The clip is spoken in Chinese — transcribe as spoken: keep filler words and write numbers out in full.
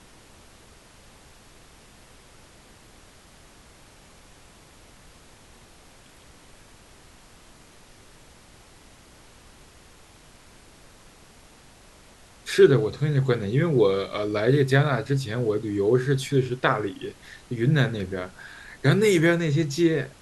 是的，我同意这观点，因为我呃来这个加拿大之前，我旅游是去的是大理、云南那边儿，然后那边那些街